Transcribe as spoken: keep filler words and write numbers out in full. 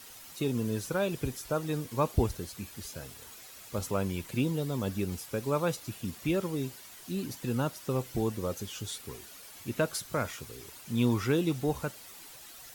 Термин «Израиль» представлен в апостольских писаниях. Послание к римлянам, одиннадцатая глава, стихи первый и с тринадцатого по двадцать шестой. Итак, спрашиваю, неужели Бог от...